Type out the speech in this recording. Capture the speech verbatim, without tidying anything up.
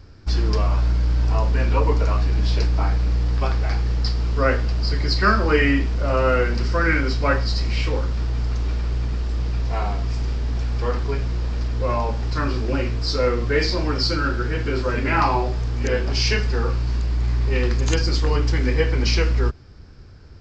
to uh, I'll bend over, but I'll tend to shift my butt back. Right. So, because currently uh, the front end of this bike is too short. Uh, vertically? Well, in terms of length. So, based on where the center of your hip is right now, the, the shifter, is, the distance really between the hip and the shifter